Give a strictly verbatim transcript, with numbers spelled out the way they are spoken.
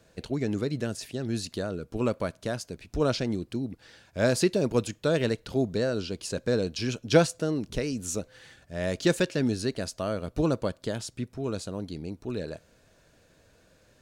Il y a un nouvel identifiant musical pour le podcast puis pour la chaîne YouTube. Euh, c'est un producteur électro-belge qui s'appelle Ju- Justin Cades euh, qui a fait la musique à cette heure pour le podcast puis pour le salon de gaming, pour les, la,